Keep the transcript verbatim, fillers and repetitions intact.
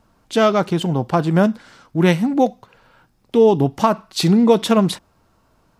적자가 계속 높아지면 우리의 행복도 높아지는 것처럼